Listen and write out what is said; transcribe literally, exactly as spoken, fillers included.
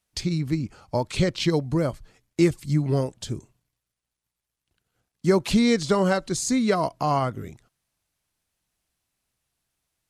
T V or catch your breath if you want to. Your kids don't have to see y'all arguing.